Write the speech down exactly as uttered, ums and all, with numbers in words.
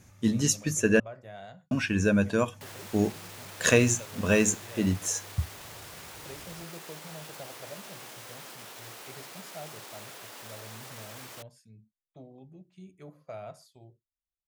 Il dispute sa dernière saison chez les amateurs au Kreiz Breizh Elites. Tudo que eu faço